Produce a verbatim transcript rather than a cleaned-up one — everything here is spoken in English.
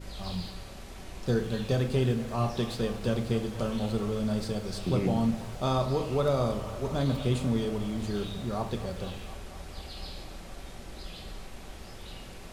Um, they're, they're dedicated optics. They have dedicated thermals that are really nice. They have this flip mm-hmm. on. Uh, what what uh what magnification were you able to use your your optic at though?